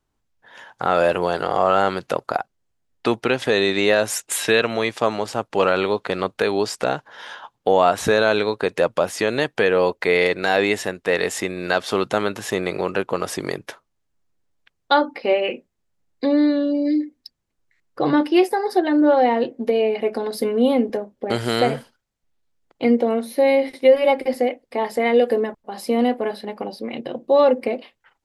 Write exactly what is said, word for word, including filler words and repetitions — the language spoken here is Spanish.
A ver, bueno, ahora me toca. ¿Tú preferirías ser muy famosa por algo que no te gusta o hacer algo que te apasione, pero que nadie se entere, sin absolutamente sin ningún reconocimiento? Ok. Mm, como aquí estamos hablando de, al- de reconocimiento, pues Ujú. sé. Entonces, yo diría que, sé, que hacer algo que me apasione por hacer reconocimiento. Porque